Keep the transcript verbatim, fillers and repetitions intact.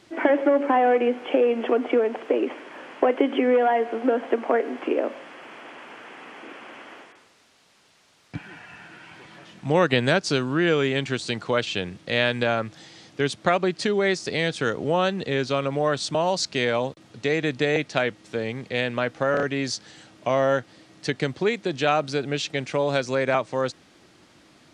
Personal priorities changed once you were in space. What did you realize was most important to you? Morgan, that's a really interesting question. And um, there's probably two ways to answer it. One is on a more small scale, day-to-day type thing, and my priorities are to complete the jobs that Mission Control has laid out for us